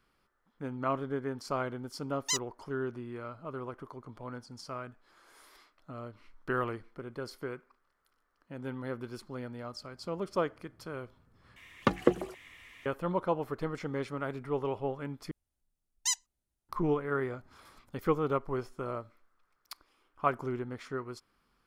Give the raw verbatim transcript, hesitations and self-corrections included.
then mounted it inside, and it's enough that it'll clear the uh, other electrical components inside. Uh, barely, but it does fit. And then we have the display on the outside. So it looks like it... Uh, yeah, thermocouple for temperature measurement. I had to drill a little hole into cool area. I filled it up with uh, hot glue to make sure it was